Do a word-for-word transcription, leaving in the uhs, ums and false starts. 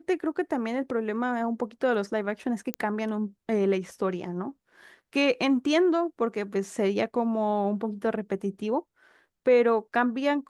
creo que también el problema un poquito de los live action es que cambian un- eh, la historia, ¿no? Que entiendo porque pues sería como un poquito repetitivo, pero cambian